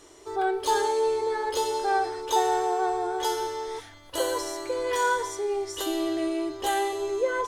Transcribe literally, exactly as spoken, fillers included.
On aina nukahtaa, puskeasi silitän ja